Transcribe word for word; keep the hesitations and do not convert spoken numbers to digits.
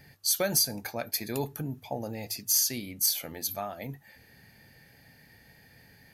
Swenson collected open-pollinated seeds from his vine.